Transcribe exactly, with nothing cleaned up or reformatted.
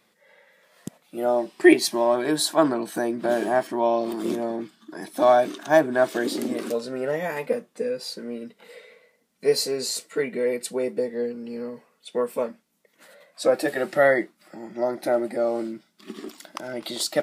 you know, pretty small. It was a fun little thing, but after a while, you know, I thought, I have enough racing vehicles. I mean, I, I got this. I mean, this is pretty great. It's way bigger and, you know, it's more fun. So I took it apart a long time ago, and I just kept